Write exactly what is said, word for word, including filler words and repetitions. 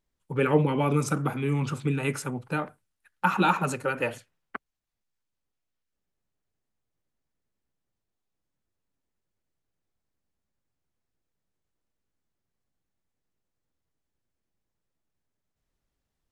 وبيلعبوا مع بعض مثلا اربع مليون ونشوف مين اللي هيكسب وبتاع. احلى احلى ذكريات يا اخي.